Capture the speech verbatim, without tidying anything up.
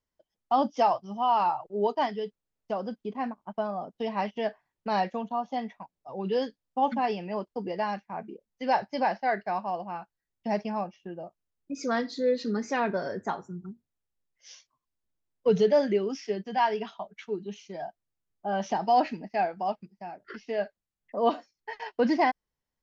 然后脚的话，我感觉脚的皮太麻烦了，所以还是买中超现成的。我觉得包出来也没有特别大的差别，这把这把馅儿调好的话，就还挺好吃的。你喜欢吃什么馅儿的饺子吗？我觉得留学最大的一个好处就是，呃，想包什么馅儿包什么馅儿，就是我我之前